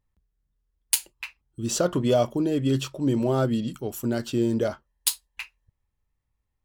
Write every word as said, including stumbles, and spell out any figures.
bisatu byakuna eby'ekikumi mu abiri ofuna kyenda.